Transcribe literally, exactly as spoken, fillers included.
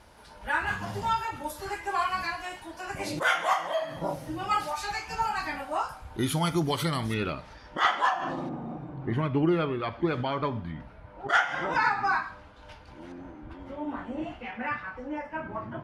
রান্না তুমি আমাকে বসতে দেখতে পারো না কেন? করতে দেখে তুমি আমার বসা দেখতে পারো না কেন গো? এই সময় কেউ বসে না মেয়েরা, এই সময় দৌড়ে যাবে আপ টু বারোটা অব্দি। মানে ক্যামেরা হাতে নিয়ে একটা বড্ড